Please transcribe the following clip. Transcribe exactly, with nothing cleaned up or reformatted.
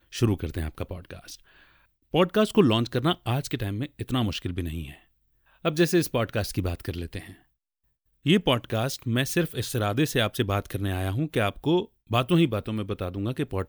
शुरू करते हैं आपका पॉडकास्ट। पॉडकास्ट को लॉन्च करना आज के टाइम में इतना मुश्किल भी नहीं है। अब जैसे इस पॉडकास्ट की बात कर लेते हैं। ये पॉडकास्ट मैं सिर्फ इस इरादे से आपसे बात करने आया हूं कि आपको बातों ही बातों में बता दूंगा कि पॉडकास्ट